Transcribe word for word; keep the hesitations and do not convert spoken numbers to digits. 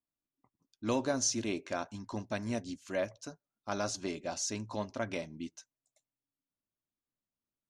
Logan si reca, in compagnia di Wraith, a Las Vegas e incontra Gambit.